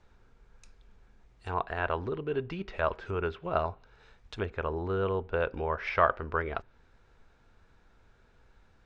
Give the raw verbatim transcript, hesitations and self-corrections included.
And I'll add a little bit of detail to it as well to make it a little bit more sharp and bring out.